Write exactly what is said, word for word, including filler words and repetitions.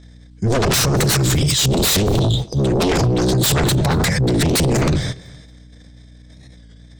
wil fotografie is niet simpel, onder meer omdat het zwarte pak en de witte